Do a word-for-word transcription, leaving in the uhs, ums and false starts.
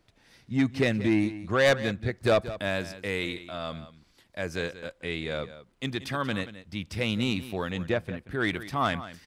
You can be grabbed and picked up as a um, as a, a, a uh, indeterminate detainee for an indefinite period of time.